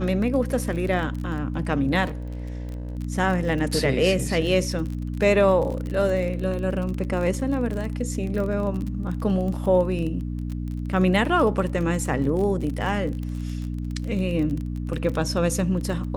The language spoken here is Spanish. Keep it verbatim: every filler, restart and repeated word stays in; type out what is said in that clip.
También me gusta salir a, a, a caminar, ¿sabes? La naturaleza sí, sí, sí. y eso. Pero lo de, lo de los rompecabezas, la verdad es que sí lo veo más como un hobby. Caminar lo hago por temas de salud y tal. Eh, porque paso a veces muchas